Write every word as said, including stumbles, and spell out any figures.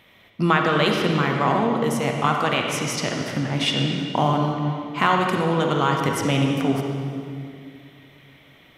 My belief in my role is that I've got access to information on how we can all live a life that's meaningful